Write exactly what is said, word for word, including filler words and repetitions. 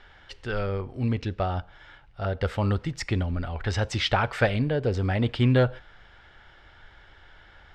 äh, unmittelbar äh, davon Notiz genommen auch. Das hat sich stark verändert. Also meine Kinder